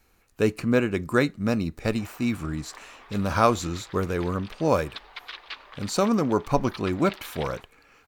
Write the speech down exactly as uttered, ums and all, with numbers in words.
They committed a great many petty thieveries in the houses where they were employed, and some of them were publicly whipped for it,